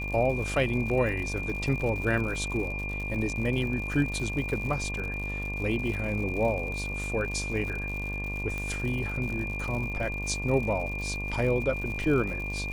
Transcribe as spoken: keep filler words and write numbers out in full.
all the fighting boys of the Temple Grammar School, and as many recruits as we could muster, lay behind the walls of Fort Slater, with three hundred compact snowballs piled up in pyramids